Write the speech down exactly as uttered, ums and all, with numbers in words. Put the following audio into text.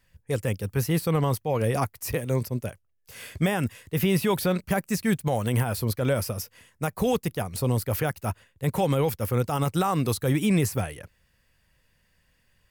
helt enkelt. Precis som när man sparar i aktier eller något sånt där. Men det finns ju också en praktisk utmaning här som ska lösas. Narkotikan som de ska frakta, den kommer ofta från ett annat land och ska ju in i Sverige.